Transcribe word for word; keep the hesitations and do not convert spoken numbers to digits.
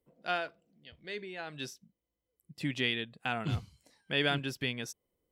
Uh, you know, maybe I'm just too jaded. I don't know. Maybe I'm just being a